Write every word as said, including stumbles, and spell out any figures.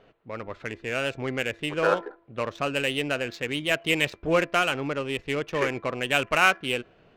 Bueno, pues felicidades, muy merecido. Dorsal de leyenda del Sevilla. Tienes puerta, la número dieciocho en Cornellà al Prat, y el